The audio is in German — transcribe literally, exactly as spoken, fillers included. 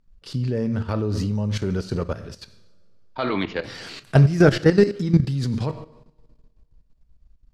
Keylane. Hallo Simon, schön, dass du dabei bist. Hallo Michael. An dieser Stelle in diesem Podcast